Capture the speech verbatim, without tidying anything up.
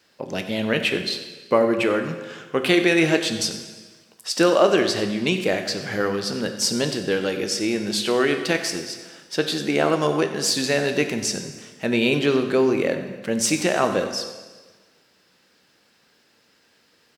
like Ann Richards, Barbara Jordan, or Kay Bailey Hutchinson. Still others had unique acts of heroism that cemented their legacy in the story of Texas, such as the Alamo witness Susanna Dickinson and the Angel of Goliad, Francita Alves.